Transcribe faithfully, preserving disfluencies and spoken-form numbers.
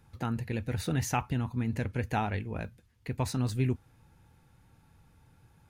importante che le persone sappiano come interpretare il web, che possano sviluppare